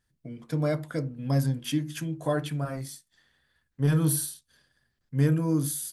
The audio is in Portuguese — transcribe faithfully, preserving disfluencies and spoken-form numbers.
Um- tem uma época mais antiga que tinha um corte mais menos menos